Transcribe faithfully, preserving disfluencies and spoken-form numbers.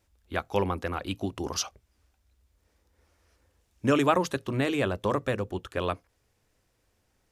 ja kolmantena ikuturso. Ne oli varustettu neljällä torpedoputkella